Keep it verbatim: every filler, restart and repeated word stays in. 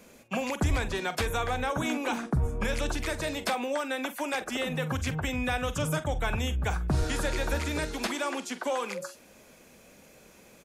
Mumutima nje na peza wana winga Nezo chiteche nikamuona nifuna tiende kuchipinda no chose kokanika Iseteze tina tumbira muchikondi